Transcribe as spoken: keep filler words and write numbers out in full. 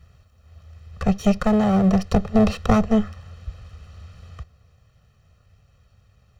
Какие каналы доступны бесплатно?